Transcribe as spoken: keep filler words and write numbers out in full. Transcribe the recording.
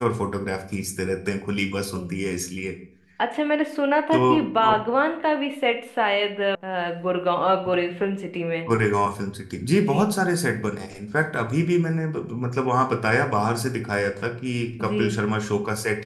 और फोटोग्राफ खींचते रहते हैं, खुली बस होती है इसलिए। अच्छा, मैंने सुना था तो कि बागवान का भी सेट शायद अ, गुड़गांव अ, गोरे फिल्म सिटी में। गोरेगांव फिल्म सिटी जी, जी बहुत सारे सेट बने हैं। इनफैक्ट अभी भी मैंने ब- मतलब वहां बताया, बाहर से दिखाया था कि जी। कपिल शर्मा शो का सेट